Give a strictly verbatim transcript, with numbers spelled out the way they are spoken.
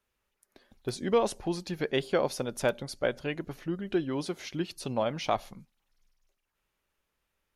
Das überaus positive Echo auf seine Zeitungsbeiträge beflügelte Joseph Schlicht zu neuem Schaffen.